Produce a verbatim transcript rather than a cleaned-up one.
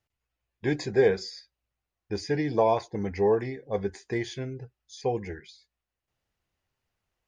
Due to this, the city lost a majority of its stationed soldiers.